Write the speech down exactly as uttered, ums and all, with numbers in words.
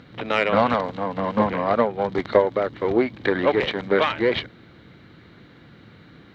Tonight on? No, no, no, no, no, okay. no. I don't want to be called back for a week till you okay, get your investigation. Fine.